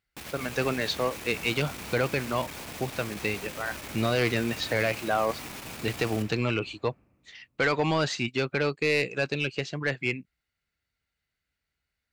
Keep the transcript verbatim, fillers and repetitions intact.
Justamente con eso, eh, ellos creo que no, justamente ellos, ¿verdad? No deberían de ser aislados de este boom tecnológico. Pero como decir, yo creo que la tecnología siempre es bien